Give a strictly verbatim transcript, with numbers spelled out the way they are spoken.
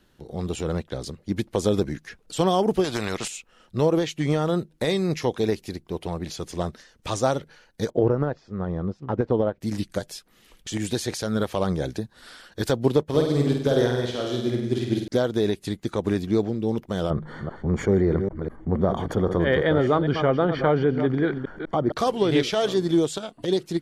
Onu da söylemek lazım. Hibrit pazarı da büyük. Sonra Avrupa'ya dönüyoruz. Norveç dünyanın en çok elektrikli otomobil satılan pazar e, oranı açısından yalnız. Adet olarak değil, dikkat. İşte yüzde seksenlere falan geldi. E tabi burada plug-in hibritler, yani şarj edilebilir hibritler de elektrikli kabul ediliyor. Bunu da unutmayalım. Bunu söyleyelim. Burada hatırlatalım. E, en azından dışarıdan şarj edilebilir. Abi kablo ile şarj ediliyorsa elektrik